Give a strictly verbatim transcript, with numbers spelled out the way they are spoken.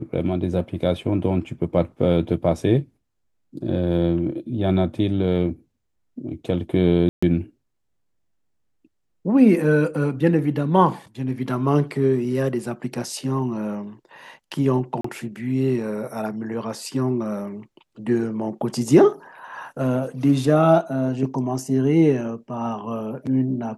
vraiment des applications dont tu peux pas te te passer? Euh, y en a-t-il euh, quelques-unes? Oui, euh, euh, bien évidemment, bien évidemment qu'il y a des applications euh, qui ont contribué euh, à l'amélioration euh, de mon quotidien. Euh, déjà, euh, je commencerai euh, par euh, une